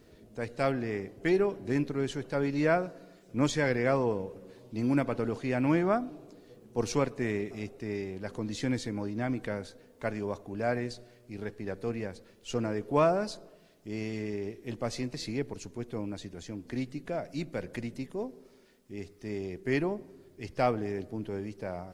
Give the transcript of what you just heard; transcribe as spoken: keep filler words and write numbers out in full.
Está estable, pero dentro de su estabilidad no se ha agregado ninguna patología nueva. Por suerte, este, las condiciones hemodinámicas, cardiovasculares y respiratorias son adecuadas. Eh, el paciente sigue, por supuesto, en una situación crítica, hipercrítico, este, pero estable desde el punto de vista